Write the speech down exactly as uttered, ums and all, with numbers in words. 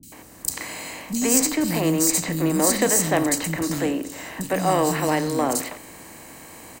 These two paintings took me most of the summer to complete, but oh, how I loved